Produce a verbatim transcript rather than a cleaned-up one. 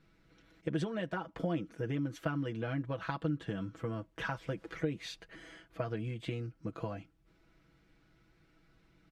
It was only at that point that Eamon's family learned what happened to him from a Catholic priest, Father Eugene McCoy.